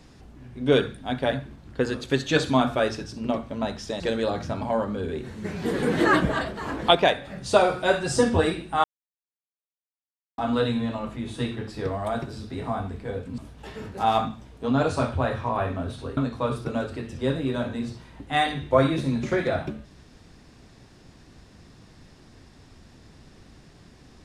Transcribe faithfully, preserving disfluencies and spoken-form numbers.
Good, okay. Because if it's just my face, it's not going to make sense. It's going to be like some horror movie. Okay, so uh, simply, um, I'm letting you in on a few secrets here, all right? This is behind the curtain. Um, you'll notice I play high mostly. The closer the notes get together, you don't need... And by using the trigger,